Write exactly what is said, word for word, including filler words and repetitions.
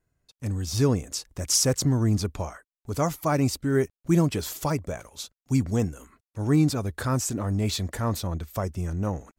and resilience that sets Marines apart. With our fighting spirit, we don't just fight battles, we win them. Marines are the constant our nation counts on to fight the unknown.